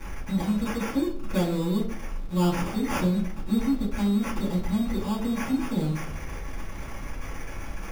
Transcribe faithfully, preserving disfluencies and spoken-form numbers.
And he was federally, while Houston uses the planes to attend to all these incidents.